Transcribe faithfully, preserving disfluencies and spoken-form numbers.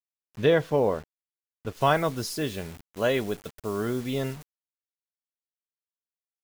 Therefore, the final decision lay with the Peruvian